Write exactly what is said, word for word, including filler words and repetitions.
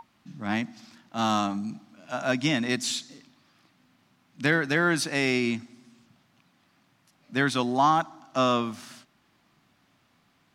right? Um, again, it's there. There is a there's a lot of